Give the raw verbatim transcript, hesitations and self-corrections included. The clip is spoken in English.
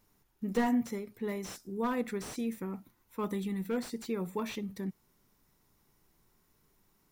Dante plays wide receiver for the University of Washington.